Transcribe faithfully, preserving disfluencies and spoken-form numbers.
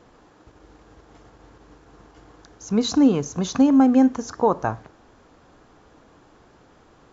смешные смешные моменты скотта